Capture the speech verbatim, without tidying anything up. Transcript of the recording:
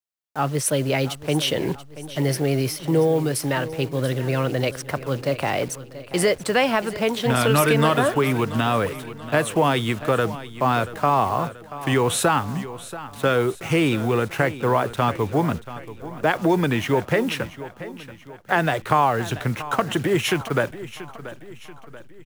obviously the age pension, and there's going to be this enormous amount of people that are going to be on it the next couple of decades. Is it? Do they have a pension no, sort of not, scheme not like as that? We would know it. That's why you've got to buy a car for your son, so he will attract the right type of woman. That woman is your pension, and that car is a con- contribution to that.